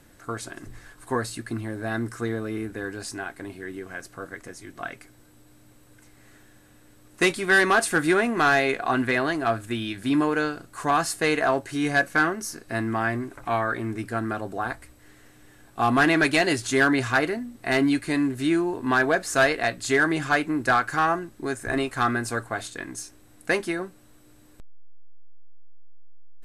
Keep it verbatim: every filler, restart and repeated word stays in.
person. Of course, you can hear them clearly. They're just not going to hear you as perfect as you'd like. Thank you very much for viewing my unveiling of the V-Moda Crossfade L P headphones, and mine are in the gunmetal black. Uh, my name again is Jeremy Hyden, and you can view my website at jeremy hyden dot com with any comments or questions. Thank you.